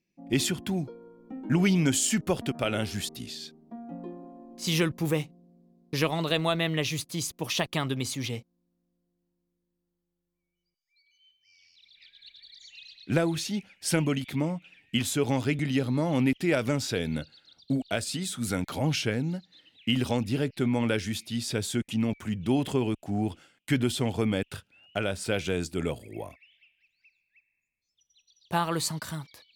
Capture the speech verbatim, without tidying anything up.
Et surtout, Louis ne supporte pas l'injustice. Si je le pouvais, je rendrais moi-même la justice pour chacun de mes sujets. Là aussi, symboliquement, il se rend régulièrement en été à Vincennes, où, assis sous un grand chêne, il rend directement la justice à ceux qui n'ont plus d'autre recours que de s'en remettre à la sagesse de leur roi. Parle sans crainte,